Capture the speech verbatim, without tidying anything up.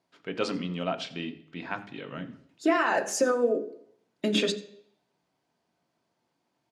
But it doesn't mean you'll actually be happier, right? Yeah, so interesting.